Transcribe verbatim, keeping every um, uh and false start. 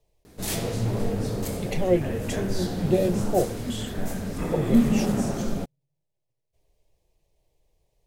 He carried two dead hawks over his shoulder.